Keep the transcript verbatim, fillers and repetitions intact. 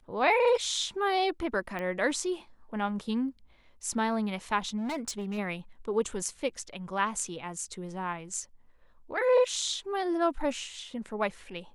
"Where's my paper cutter, Darcy?" went on King, smiling in a fashion meant to be merry, but which was fixed and glassy as to his eyes. "Where's my little present for Wifely?"